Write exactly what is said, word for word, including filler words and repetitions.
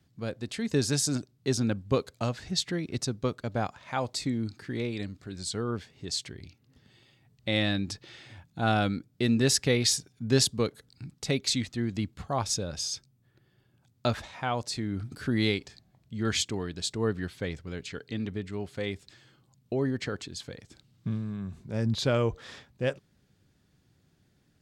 But the truth is, this is, isn't a book of history. It's a book about how to create and preserve history. And um, in this case, this book takes you through the process of how to create your story, the story of your faith, whether it's your individual faith or your church's faith. Mm. And so that